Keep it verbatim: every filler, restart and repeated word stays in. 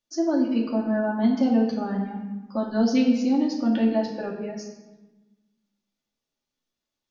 Se modificó nuevamente al otro año, con dos divisiones con reglas propias.